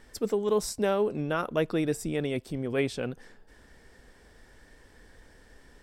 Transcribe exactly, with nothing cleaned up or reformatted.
With a little snow, not likely to see any accumulation.